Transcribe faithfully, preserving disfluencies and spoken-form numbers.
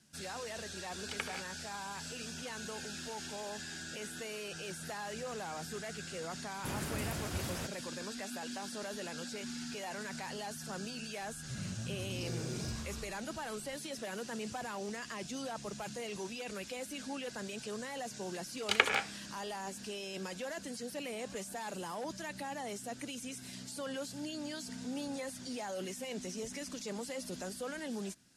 Ya voy a retirarlo, que están acá limpiando un poco este estadio, la basura que quedó acá afuera, porque pues recordemos que hasta altas horas de la noche quedaron acá las familias eh, esperando para un censo y esperando también para una ayuda por parte del gobierno. Hay que decir, Julio, también que una de las poblaciones a las que mayor atención se le debe prestar, la otra cara de esta crisis, son los niños, niñas y adolescentes. Y es que escuchemos esto, tan solo en el municipio